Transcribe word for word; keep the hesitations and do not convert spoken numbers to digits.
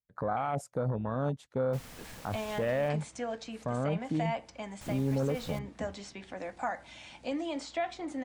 clássica, romântica, axé, and can still achieve funk, the same effect and the same precision. They'll just be further apart. In the instructions in